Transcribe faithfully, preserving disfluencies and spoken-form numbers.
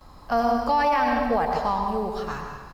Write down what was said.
เออก็ยังปวดท้องอยู่ค่ะ